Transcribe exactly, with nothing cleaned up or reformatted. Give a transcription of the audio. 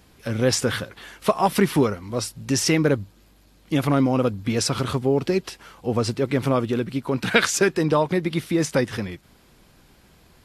rustiger. Vir AfriForum was Desember een van daai maande wat besiger geword het, of was dit ook een van daai wat julle bietjie kon terugsit en dalk net bietjie feestyd geniet?